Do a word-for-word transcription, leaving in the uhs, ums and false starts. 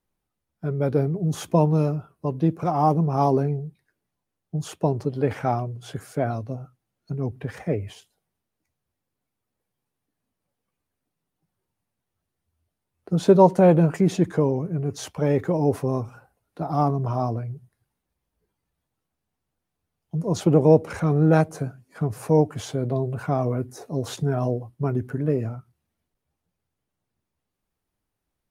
En met een ontspannen, wat diepere ademhaling ontspant het lichaam zich verder en ook de geest. Er zit altijd een risico in het spreken over de ademhaling. Want als we erop gaan letten, gaan focussen, dan gaan we het al snel manipuleren.